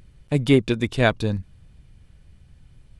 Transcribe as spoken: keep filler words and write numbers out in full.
I gaped at the captain.